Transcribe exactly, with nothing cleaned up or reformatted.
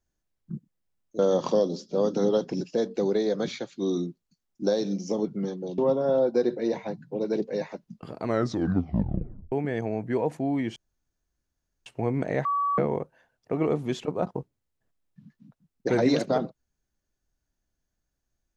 لا خالص، ده هو دلوقتي اللي تلاقي الدورية ماشية في ال... تلاقي الضابط م- م- ولا داري بأي حاجة ولا داري بأي حد. انا عايز اقول لك هم يعني هم بيقفوا يش... مش مهم اي حاجه، هو الراجل واقف بيشرب قهوه. دي فدي حقيقة مثلا فعلا.